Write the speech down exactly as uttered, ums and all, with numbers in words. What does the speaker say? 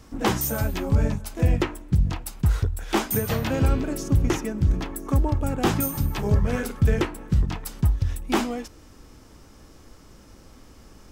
Del sale oeste, de donde el hambre es suficiente como para yo comerte. Y no es